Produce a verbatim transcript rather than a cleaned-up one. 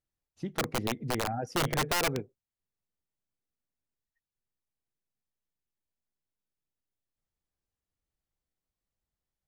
Sí, porque lle- llegaba siempre tarde.